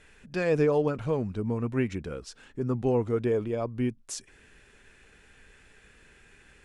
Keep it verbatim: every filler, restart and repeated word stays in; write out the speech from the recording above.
Day they all went home to Mona Brigida's in the Borgo degli Albizzi.